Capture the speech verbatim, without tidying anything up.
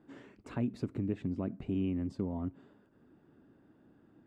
types of conditions like pain and so on,